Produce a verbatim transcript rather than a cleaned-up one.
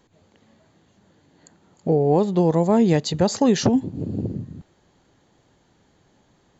о здорово я тебя слышу